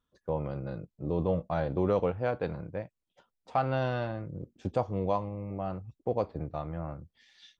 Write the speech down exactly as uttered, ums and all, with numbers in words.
어떻게 보면은 노동, 아니, 노력을 해야 되는데 차는 주차 공간만 확보가 된다면